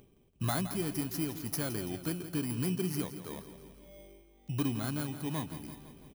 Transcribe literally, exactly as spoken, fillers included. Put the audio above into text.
ma anche agenzia ufficiale Opel per il Mendrisiotto. Brumana Automobili.